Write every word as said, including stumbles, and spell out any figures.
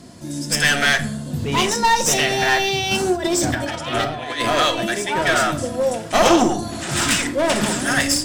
Stand back. Please stand back. What is it? Oh, I think, uh... Oh! Nice.